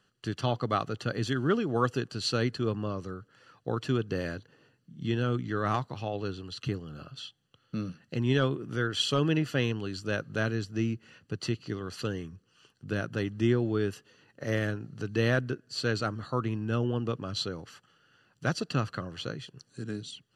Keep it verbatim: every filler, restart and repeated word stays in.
to talk about the, t- is it really worth it to say to a mother or to a dad, you know, your alcoholism is killing us. Hmm. And, you know, there's so many families that that is the particular thing that they deal with. And the dad says, I'm hurting no one but myself. That's a tough conversation. It is.